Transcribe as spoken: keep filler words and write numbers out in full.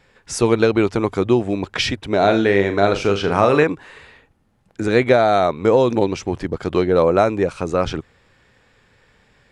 סורן לרבי נותן לו כדור, והוא מקשיט מעל, מעל השוער של הרלם. זה רגע מאוד מאוד משמעותי בכדורגל ההולנדי, החזרה של